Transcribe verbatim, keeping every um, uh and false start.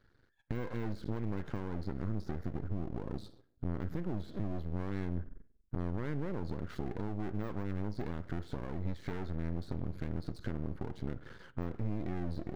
as one of my colleagues, and honestly I forget who it was, uh, I think it was, it was Ryan, uh, Ryan Reynolds actually, over, not Ryan Reynolds the actor, sorry, he shares a name with someone famous, it's kind of unfortunate. Uh, he is